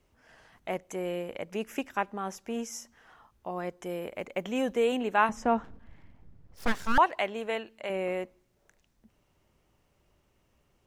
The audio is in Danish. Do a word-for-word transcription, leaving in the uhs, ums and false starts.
At, øh, at vi ikke fik ret meget at spise, og at, øh, at, at livet det egentlig var så, så hårdt alligevel. Øh,